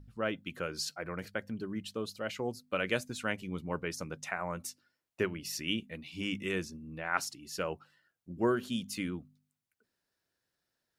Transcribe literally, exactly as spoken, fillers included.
right? Because I don't expect him to reach those thresholds. But I guess this ranking was more based on the talent that we see, and he is nasty. So were he to